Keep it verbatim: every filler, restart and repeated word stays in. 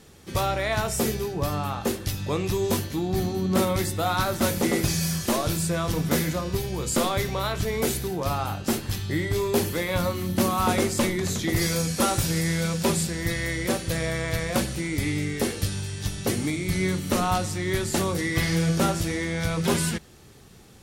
Parece no ar quando tu não estás aqui. Olha o céu, não vejo a lua, só imagens tuas e o vento a insistir, trazer você até aqui e me fazer sorrir, trazer você.